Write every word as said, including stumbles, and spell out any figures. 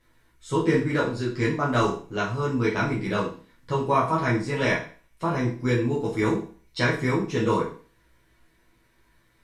Số tiền huy động dự kiến ban đầu là hơn mười tám nghìn tỷ đồng thông qua phát hành riêng lẻ, phát hành quyền mua cổ phiếu, trái phiếu chuyển đổi.